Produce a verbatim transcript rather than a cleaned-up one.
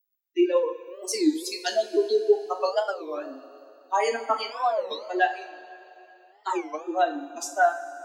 Tilaw, kasi si, anong tutubok kapag nakatuhan, kaya ng Panginoon magpalain kahit batuhan, basta